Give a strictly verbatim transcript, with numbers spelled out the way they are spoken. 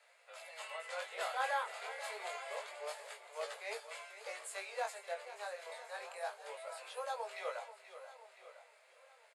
Escala un segundo, porque enseguida se termina de cocinar y queda jugosa. Si yo la bondiola